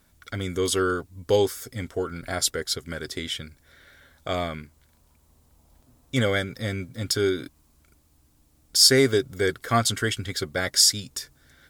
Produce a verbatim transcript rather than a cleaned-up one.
I mean, those are both important aspects of meditation. Um, you know, and, and, and to say that, that concentration takes a back seat